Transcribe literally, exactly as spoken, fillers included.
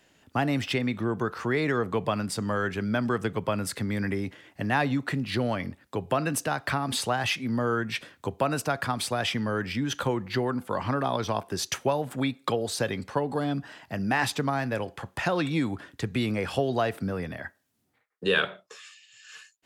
My name's Jamie Gruber, creator of GoBundance Emerge and member of the GoBundance community. And now you can join. GoBundance.com slash emerge. GoBundance.com slash emerge. Use code Jordan for one hundred dollars off this twelve-week goal-setting program and mastermind that'll propel you to being a whole life millionaire. Yeah.